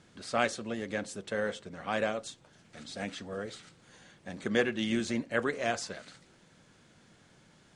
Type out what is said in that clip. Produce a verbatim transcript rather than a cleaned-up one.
decisively against the terrorists in their hideouts and sanctuaries, and committed to using every asset